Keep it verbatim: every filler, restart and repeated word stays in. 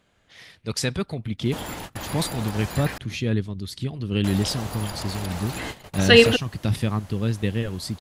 Donc c'est un peu compliqué. Je pense qu'on devrait pas toucher à Lewandowski, on devrait le laisser encore une saison ou deux. Euh, sachant que tu as Ferran Torres derrière aussi